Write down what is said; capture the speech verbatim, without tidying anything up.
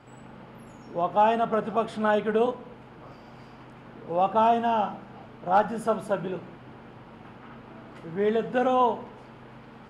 ఒక ఆయన ప్రతిపక్ష నాయకుడు, ఒక ఆయన రాజ్యసభ సభ్యులు, వీళ్ళిద్దరూ